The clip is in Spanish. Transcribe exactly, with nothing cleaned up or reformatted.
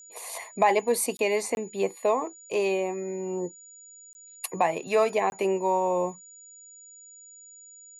Vale, pues si quieres empiezo. Em, vale, yo ya tengo.